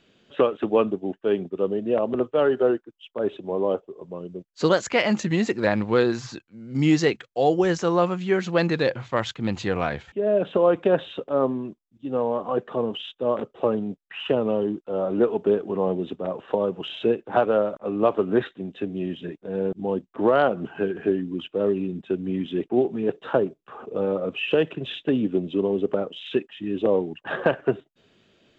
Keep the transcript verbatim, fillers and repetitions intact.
So it's a wonderful thing. But I mean, yeah, I'm in a very, very good space in my life at the moment. So let's get into music then. Was music always a love of yours? When did it first come into your life? Yeah, so I guess, um, you know, I, I kind of started playing piano uh, a little bit when I was about five or six. Had a, a love of listening to music. Uh, my gran, who, who was very into music, bought me a tape uh, of Shakin' Stevens when I was about six years old.